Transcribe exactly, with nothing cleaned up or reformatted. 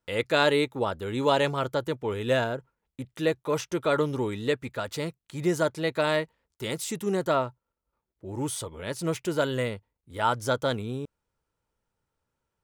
एकार एक वादळी वारें मारता तें पळयल्यार इतले कश्ट काडून रोयिल्ल्या पिकाचें कितें जातलें काय तेंच चिंतून येता. पोरूं सगळेंच नश्ट जाल्लें याद जाता न्ही.